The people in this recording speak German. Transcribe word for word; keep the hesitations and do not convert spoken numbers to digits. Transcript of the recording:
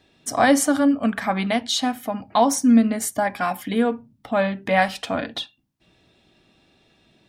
des Äußeren und Kabinettschef vom Außenminister Graf Leopold Berchtold.